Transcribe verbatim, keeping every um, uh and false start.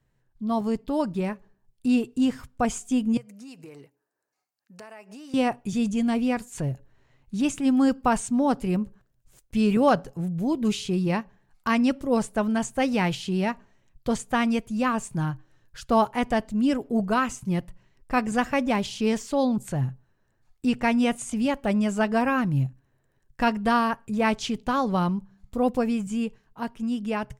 но в итоге и их постигнет гибель. Дорогие единоверцы, если мы посмотрим вперед в будущее, а не просто в настоящее, то станет ясно, что этот мир угаснет, как заходящее солнце, и конец света не за горами. Когда я читал вам проповеди о книге Откровения,